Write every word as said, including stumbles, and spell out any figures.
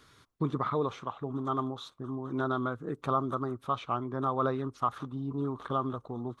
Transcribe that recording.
كنت بحاول اشرح لهم ان انا مسلم، وان انا ما الكلام ده ما ينفعش عندنا ولا ينفع في ديني والكلام ده كله.